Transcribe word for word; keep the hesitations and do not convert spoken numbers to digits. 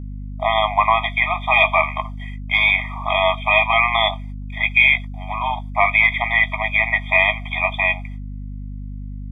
මොනවද කියලා සොයා බලනවා. ඒ සොයා බලන එකේ මුළු පරිශ්‍රණය තමයි කියන්නේ සෑම් කියලා සෑම්